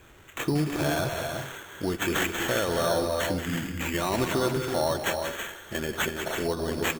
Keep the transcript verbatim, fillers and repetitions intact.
toolpath, which is parallel to the geometry of the part and its coordinates.